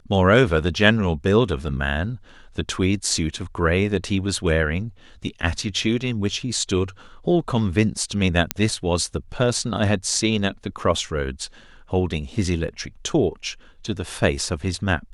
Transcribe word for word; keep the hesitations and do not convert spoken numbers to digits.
Moreover, the general build of the man, the tweed suit of grey that he was wearing, the attitude in which he stood, all convinced me that this was the person I had seen at the crossroads, holding his electric torch to the face of his map.